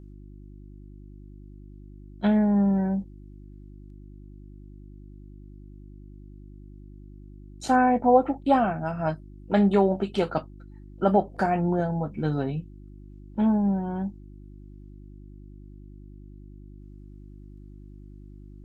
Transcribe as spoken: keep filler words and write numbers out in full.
อืม ใช่เพราะว่าทุกอย่างอะค่ะมันโยงไปเกี่ยวกับระบบการเมืองหมดเลยอืม